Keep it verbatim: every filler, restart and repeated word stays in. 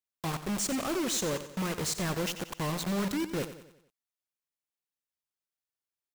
Often some other sort might establish the cause more deeply.